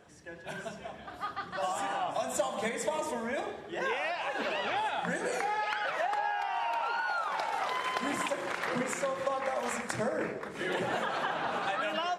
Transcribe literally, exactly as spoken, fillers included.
Sketches. Wow. Unsolved case files for real? Yeah. Yeah. yeah. Really? Yeah. We, so, we so thought that was a turd. I know.